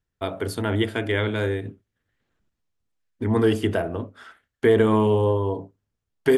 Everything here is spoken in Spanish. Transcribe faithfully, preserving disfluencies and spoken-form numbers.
persona vieja que habla de, del mundo digital, ¿no? Pero,